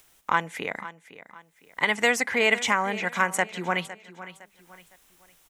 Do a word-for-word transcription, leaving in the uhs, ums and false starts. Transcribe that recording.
on fear. And if there's a creative challenge or concept you want to